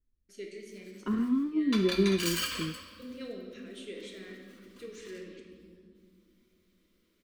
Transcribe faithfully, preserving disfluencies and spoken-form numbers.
且之前啊，原来如此。冬天我们爬雪山就是